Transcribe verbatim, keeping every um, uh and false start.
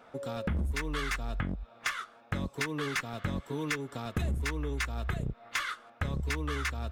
Colocado, colocado, tô colocado, tô colocado, colocado, tô colocado.